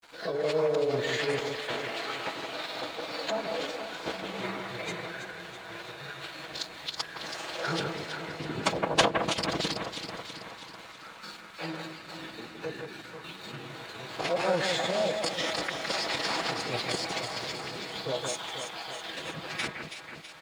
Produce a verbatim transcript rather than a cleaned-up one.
Oh, shit. Oh, shit.